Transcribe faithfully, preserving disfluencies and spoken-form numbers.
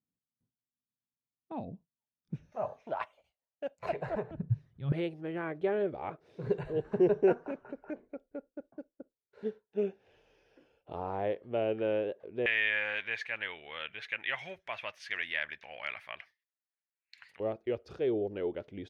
Ja. Ja, nej. Jag har hängt med raggare, va? Nej, men det, det ska nog... Det ska, jag hoppas att det ska bli jävligt bra i alla fall. Och jag, jag tror nog att lyssna